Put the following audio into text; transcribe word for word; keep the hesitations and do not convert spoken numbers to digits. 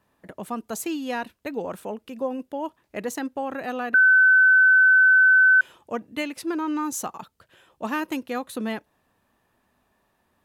Och fantasier, det går folk igång på. Är det sen porr eller är det... Och det är liksom en annan sak. Och här tänker jag också med